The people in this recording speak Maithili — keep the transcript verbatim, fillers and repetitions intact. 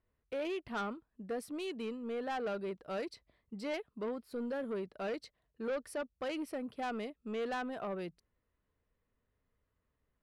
एहिठाम दशमी दिन मेला लगैत अछि जे बहुत सुन्दर होइत अछि, लोकसब पैघ संख्यामे मेलामे अबैत